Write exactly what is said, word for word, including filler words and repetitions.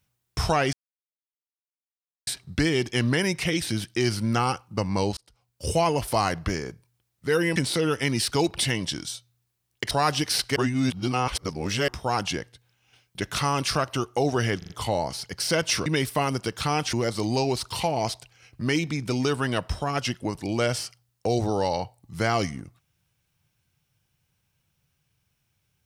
price bid in many cases is not the most qualified bid. Very consider any scope changes. Project schedule used in the project, the contractor overhead costs, et cetera. You may find that the contractor who has the lowest cost may be delivering a project with less overall value.